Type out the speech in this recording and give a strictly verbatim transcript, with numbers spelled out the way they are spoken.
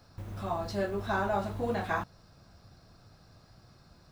ขอเชิญลูกค้ารอสักครู่นะคะ